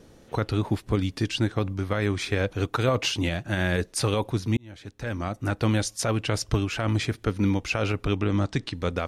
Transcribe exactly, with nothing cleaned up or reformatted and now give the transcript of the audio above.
Układ ruchów politycznych odbywają się rokrocznie. Co roku zmienia się temat, natomiast cały czas poruszamy się w pewnym obszarze problematyki badawczej.